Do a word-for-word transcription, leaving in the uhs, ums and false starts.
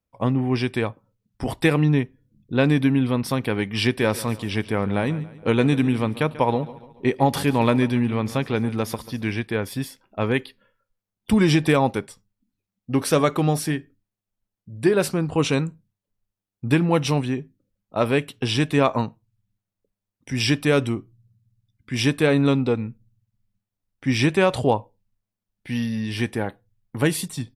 un nouveau G T A, pour terminer l'année deux mille vingt-cinq avec G T A cinq et G T A Online, euh, l'année deux mille vingt-quatre, pardon, et entrer dans l'année deux mille vingt-cinq, l'année de la sortie de G T A six, avec tous les G T A en tête. Donc ça va commencer dès la semaine prochaine, dès le mois de janvier, avec G T A un, puis G T A deux, puis G T A in London, puis G T A trois, puis G T A Vice City,